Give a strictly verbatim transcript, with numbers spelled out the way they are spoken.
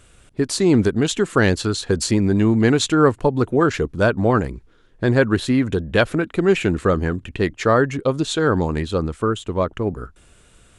It seemed that Mister Francis had seen the new minister of public worship that morning, and had received a definite commission from him to take charge of the ceremonies on the first of October.